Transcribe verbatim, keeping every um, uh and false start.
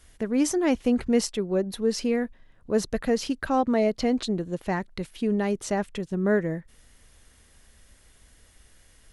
The reason I think Mister Woods was here was because he called my attention to the fact a few nights after the murder